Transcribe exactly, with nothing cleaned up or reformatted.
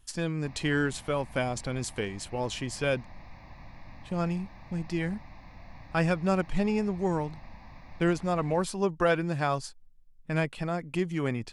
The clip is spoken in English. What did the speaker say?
him, the tears fell fast on his face while she said, "Johnny, my dear, I have not a penny in the world. There is not a morsel of bread in the house, and I cannot give you any